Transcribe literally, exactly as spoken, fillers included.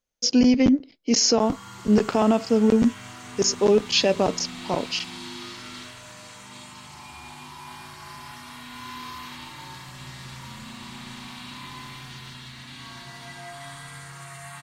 leaving, he saw, in the corner of the room, his old shepherd's pouch.